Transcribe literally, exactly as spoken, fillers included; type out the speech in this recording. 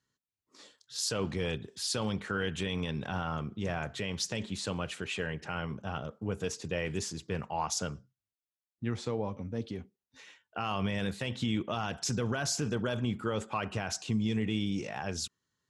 So good. So encouraging. And um, yeah, James, thank you so much for sharing time uh, with us today. This has been awesome. You're so welcome. Thank you. Oh, man. And thank you uh, to the rest of the Revenue Growth Podcast community as